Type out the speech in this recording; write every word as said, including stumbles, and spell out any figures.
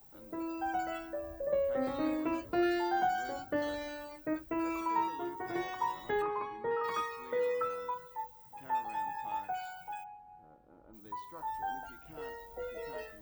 And their structure, and if you can't, if you can't